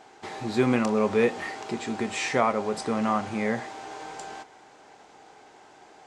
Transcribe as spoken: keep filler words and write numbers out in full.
Zoom in a little bit, get you a good shot of what's going on here.